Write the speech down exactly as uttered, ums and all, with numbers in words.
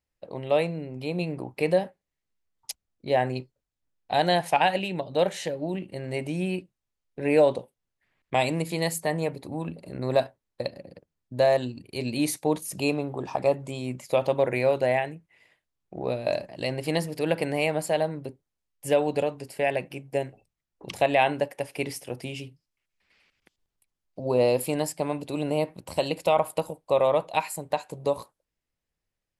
اونلاين جيمنج وكده، يعني انا في عقلي ما اقدرش اقول ان دي رياضة، مع ان في ناس تانية بتقول انه لا، آه، ده الاي سبورتس جيمنج والحاجات دي دي تعتبر رياضة يعني. ولان في ناس بتقولك ان هي مثلا بتزود ردة فعلك جدا وتخلي عندك تفكير استراتيجي، وفي ناس كمان بتقول ان هي بتخليك تعرف تاخد قرارات احسن تحت الضغط.